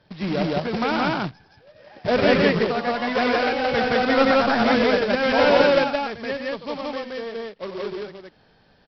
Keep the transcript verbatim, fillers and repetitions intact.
Dia, firma. Enrique, me siento sumamente orgulloso de